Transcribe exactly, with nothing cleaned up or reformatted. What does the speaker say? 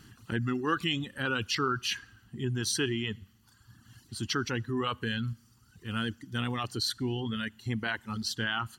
I'd been working at a church in this city. It's a church I grew up in, and I, then I went off to school, and then I came back on staff.